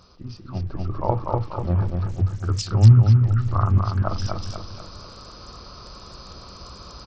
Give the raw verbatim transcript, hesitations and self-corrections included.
Diese konnte durch Auftauchen von Komplikationen und Sparen anlassen.